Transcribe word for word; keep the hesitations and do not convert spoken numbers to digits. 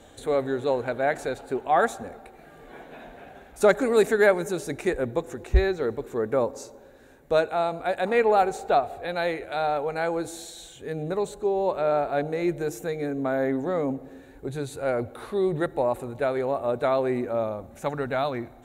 twelve years old have access to arsenic. So I couldn't really figure out whether this was a, kid, a book for kids or a book for adults. But um, I, I made a lot of stuff. And I, uh, when I was in middle school, uh, I made this thing in my room, which is a crude ripoff of the Dali, uh, Dali uh, Salvador Dali